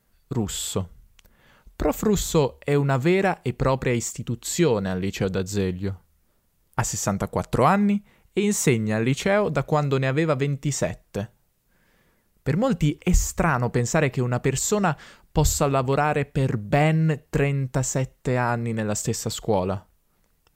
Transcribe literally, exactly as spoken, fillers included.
Russo. Prof Russo è una vera e propria istituzione al liceo d'Azeglio. Ha sessantaquattro anni e insegna al liceo da quando ne aveva ventisette. Per molti è strano pensare che una persona possa lavorare per ben trentasette anni nella stessa scuola.